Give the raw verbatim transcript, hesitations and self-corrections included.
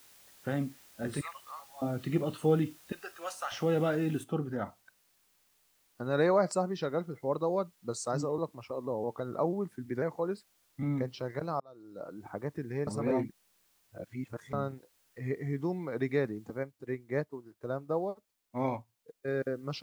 فاهم؟ آه، تجيب بالظبط اه. آه، تجيب اطفالي، تبدا توسع شويه بقى ايه الستور بتاعك. انا ليا واحد صاحبي شغال في الحوار دوت، بس عايز اقول لك ما شاء الله هو كان الاول في البدايه خالص امم. كان شغال على ال- الحاجات اللي هي مثلا سوائل. في مثلا ه- هدوم رجالي، انت فاهم، ترنجات والكلام دوت. اه. آه، ما